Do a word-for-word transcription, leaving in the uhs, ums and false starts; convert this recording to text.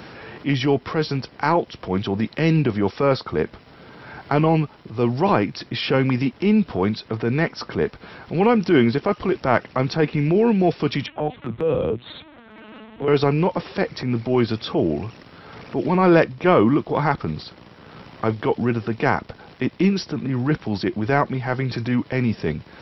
is your present out point, or the end of your first clip, and on the right is showing me the in point of the next clip. And what I'm doing is, if I pull it back, I'm taking more and more footage of the birds, whereas I'm not affecting the boys at all. But when I let go, look what happens. I've got rid of the gap. It instantly ripples it without me having to do anything.